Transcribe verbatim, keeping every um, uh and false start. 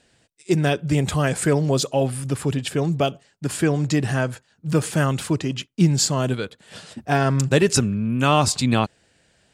in that the entire film was of the footage filmed, but the film did have the found footage inside of it. Um, they did some nasty, nasty